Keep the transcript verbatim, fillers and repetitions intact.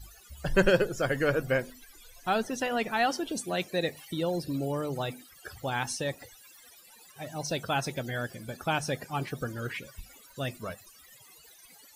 Sorry, go ahead, Ben. I was gonna say, like, I also just like that it feels more like classic. I'll say classic American, but classic entrepreneurship. Like, right.